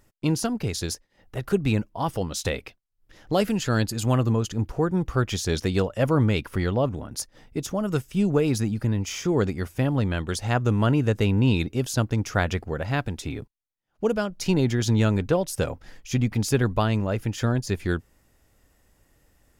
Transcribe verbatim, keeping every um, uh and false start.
In some cases, that could be an awful mistake. Life insurance is one of the most important purchases that you'll ever make for your loved ones. It's one of the few ways that you can ensure that your family members have the money that they need if something tragic were to happen to you. What about teenagers and young adults, though? Should you consider buying life insurance if you're